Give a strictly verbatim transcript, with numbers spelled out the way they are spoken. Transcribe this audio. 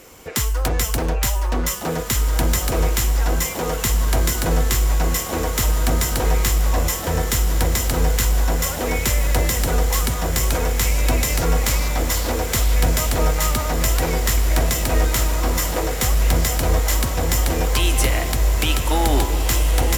D J Piku.